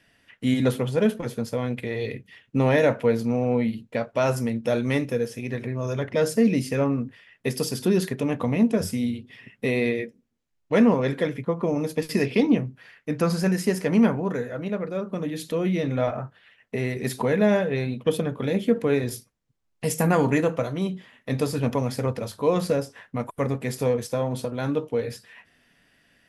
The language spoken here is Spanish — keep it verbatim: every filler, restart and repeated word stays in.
Y los profesores pues pensaban que no era pues muy capaz mentalmente de seguir el ritmo de la clase y le hicieron estos estudios que tú me comentas y eh, bueno, él calificó como una especie de genio. Entonces él decía, es que a mí me aburre. A mí la verdad cuando yo estoy en la eh, escuela, eh, incluso en el colegio, pues es tan aburrido para mí. Entonces me pongo a hacer otras cosas. Me acuerdo que esto estábamos hablando pues